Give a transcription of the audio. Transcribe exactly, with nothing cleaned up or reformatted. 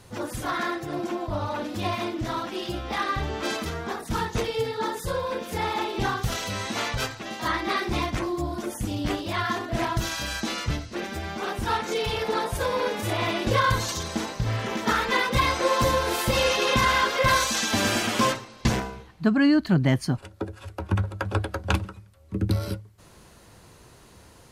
Dobro jutro, deco.